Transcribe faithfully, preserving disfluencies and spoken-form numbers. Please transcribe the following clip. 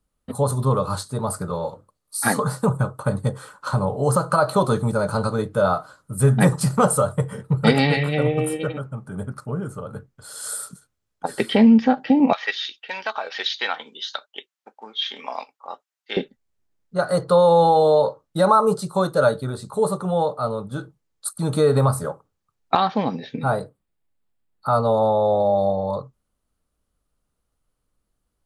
高速道路が走っていますけど、はい。それでもやっぱりね、あの、大阪から京都行くみたいな感覚で行ったら、全然はい。違いますわね。またね、車を使うええなんてね、遠いですわね。あれって県ざ、県は接し、県境を接してないんでしたっけ？福島があって、いや、えっと、山道越えたらいけるし、高速も、あの、じゅ、突き抜けれますよ。ああ、そうなんですね。はい。あの